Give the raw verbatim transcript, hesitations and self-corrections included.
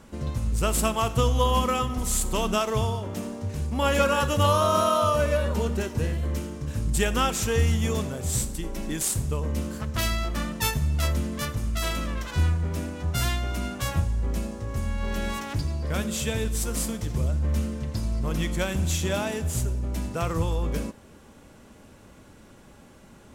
За самотлором сто дорог, мое родное УТТ, где нашей юности исток. Кончается судьба, но не кончается дорога.